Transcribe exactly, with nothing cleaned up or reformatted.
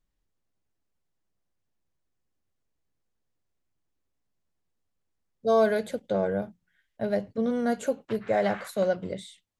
Doğru, çok doğru. Evet, bununla çok büyük bir alakası olabilir.